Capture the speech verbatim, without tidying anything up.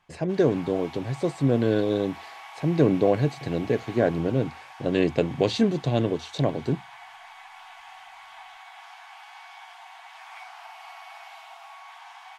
삼 대 운동을 좀 했었으면은 삼 대 운동을 해도 되는데 그게 아니면은 나는 일단 머신부터 하는 거 추천하거든.